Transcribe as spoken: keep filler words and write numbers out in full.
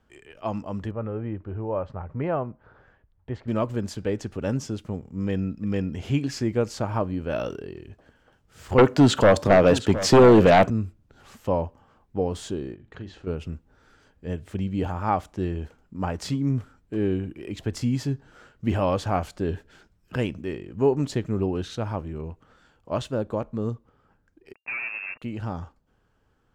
Om, om det var noget, vi behøver at snakke mere om, det skal vi nok vende tilbage til på et andet tidspunkt, men, men helt sikkert så har vi været øh, frygtet, skråstreg, respekteret i verden for vores øh, krigsførsel. At, fordi vi har haft øh, maritim øh, ekspertise, vi har også haft øh, rent øh, våbenteknologisk, så har vi jo også været godt med. G har